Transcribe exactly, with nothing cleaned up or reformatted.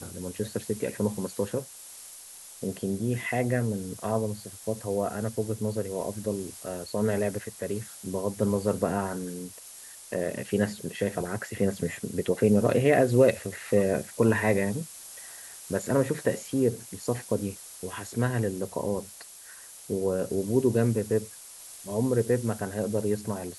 لمانشستر سيتي ألفين وخمستاشر. يمكن دي حاجة من أعظم الصفقات. هو أنا في وجهة نظري هو أفضل آه، صانع لعب في التاريخ، بغض النظر بقى عن آه، في ناس شايفة العكس، في ناس مش بتوافقني الرأي، هي أذواق في, في, في كل حاجة يعني. بس أنا بشوف تأثير الصفقة دي وحسمها للقاءات ووجوده جنب بيب. عمر بيب ما كان هيقدر يصنع